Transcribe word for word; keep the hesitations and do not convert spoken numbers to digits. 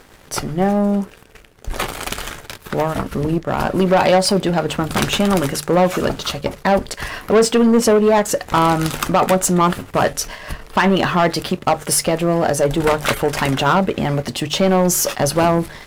to know. For Libra. Libra, I also do have a twin flame channel. Link is below if you'd like to check it out. I was doing the zodiacs um, about once a month, but finding it hard to keep up the schedule as I do work a full-time job and with the two channels as well.